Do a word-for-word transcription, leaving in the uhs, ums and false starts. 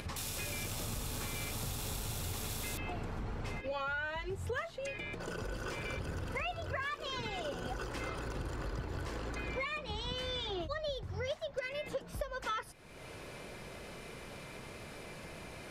One slushy. Granny, Granny! Granny! Bonnie, Greasy Granny took some of our